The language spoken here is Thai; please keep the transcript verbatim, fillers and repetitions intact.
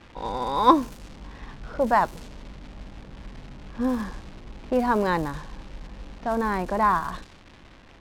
อ๋อคือแบบที่ทำงานนะเจ้านายก็ด่า